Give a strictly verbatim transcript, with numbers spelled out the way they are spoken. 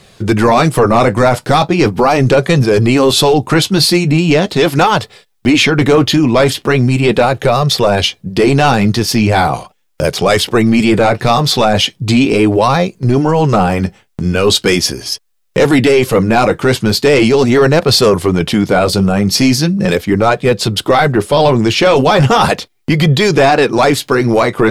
The drawing for an autographed copy of Brian Duncan's A Neo Soul Christmas C D yet? If not, be sure to go to lifespringmedia.com slash day nine to see how. That's lifespringmedia.com slash D-A-Y numeral nine, no spaces. Every day from now to Christmas Day, you'll hear an episode from the two thousand nine season, and if you're not yet subscribed or following the show, why not? You can do that at Lifespring Why Christmas.